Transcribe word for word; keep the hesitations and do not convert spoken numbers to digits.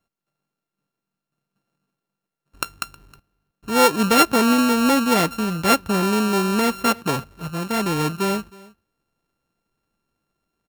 Wo ìdá kan nínú méjì àti ìdá kan nínú mẹ́fà pọ̀, àbájáde rẹ̀ jẹ́